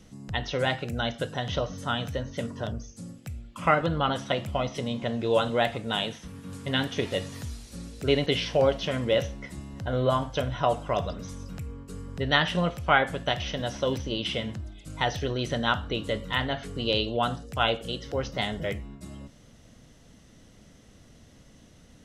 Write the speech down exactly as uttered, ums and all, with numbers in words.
and to recognize potential signs and symptoms. Carbon monoxide poisoning can go unrecognized and untreated, leading to short-term risk and long-term health problems. The National Fire Protection Association has released an updated N F P A one five eight four standard